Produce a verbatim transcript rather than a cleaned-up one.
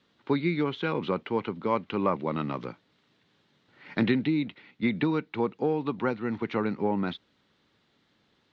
For ye yourselves are taught of God to love one another. And indeed ye do it toward all the brethren which are in all mass.